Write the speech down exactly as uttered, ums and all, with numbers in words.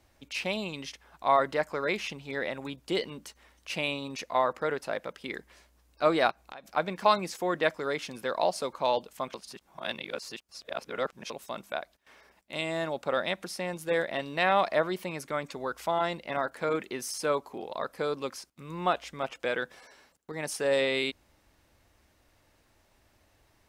changed our declaration here and we didn't change our prototype up here. Oh yeah, I've, I've been calling these four declarations. They're also called functional initial fun fact. And we'll put our ampersands there, and now everything is going to work fine, and our code is so cool. Our code looks much, much better. We're going to say